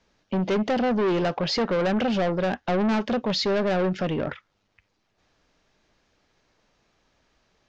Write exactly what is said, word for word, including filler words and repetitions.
intenta reduir l'equació que volem resoldre a una altra equació de grau inferior.